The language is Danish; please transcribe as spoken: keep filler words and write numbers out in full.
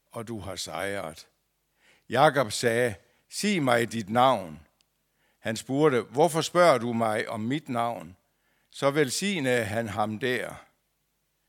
og du har sejret. Jakob sagde, sig mig dit navn. Han spurgte, hvorfor spørger du mig om mit navn? Så velsignede han ham der.